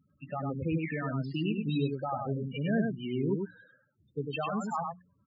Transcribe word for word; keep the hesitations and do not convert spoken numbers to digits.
become a Patreon seed. We have gotten interview with John Top